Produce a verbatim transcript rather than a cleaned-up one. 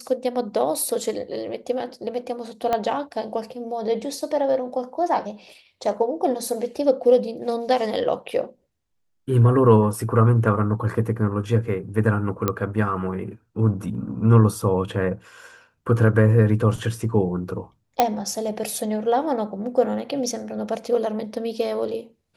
nascondiamo addosso, ce le, le mettiamo, le mettiamo sotto la giacca in qualche modo, è giusto per avere un qualcosa che, cioè comunque il nostro obiettivo è quello di non dare nell'occhio. Eh, ma loro sicuramente avranno qualche tecnologia che vedranno quello che abbiamo e, oddio, non lo so, cioè, potrebbe ritorcersi contro. Eh, ma se le persone urlavano, comunque non è che mi sembrano particolarmente amichevoli.